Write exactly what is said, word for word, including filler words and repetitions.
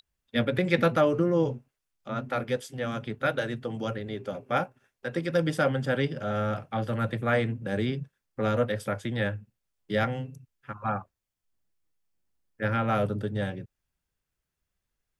Yang penting kita tahu dulu uh, target senyawa kita dari tumbuhan ini itu apa. Nanti kita bisa mencari uh, alternatif lain dari pelarut ekstraksinya yang halal, yang halal tentunya gitu.